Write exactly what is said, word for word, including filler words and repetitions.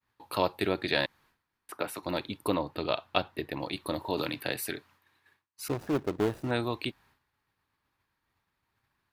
変わってるわけじゃないですか。そこのいっこの音が合っててもいっこのコードに対する。そうするとベースの動き